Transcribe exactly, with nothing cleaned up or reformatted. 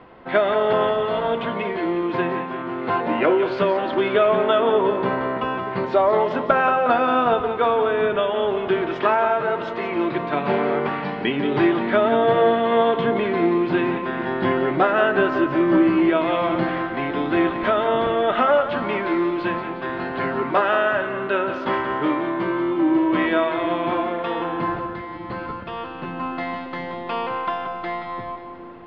Country music, the old songs we all know, songs about love and going on to the slide of a steel guitar. Need a little country music to remind us of who we are. Need a little country music to remind us who we are.